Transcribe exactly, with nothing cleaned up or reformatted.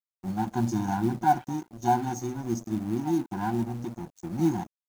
una considerable parte ya había sido distribuida y probablemente consumida